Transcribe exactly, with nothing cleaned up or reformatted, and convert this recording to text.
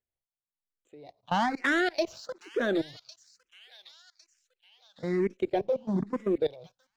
Sí. Ay, ah, esos son chicanos. El que canta con grupos fronteras.